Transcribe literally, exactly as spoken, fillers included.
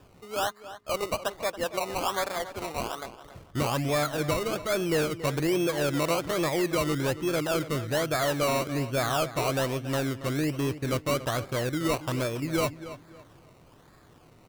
أنا بحثت يطلع عمر عشرين عاما. نعم، ودورة التمرين مرة نعود للوتيرة الآن تزداد على نزاعات على مجمل نسميه بخلافات عشائرية حمائية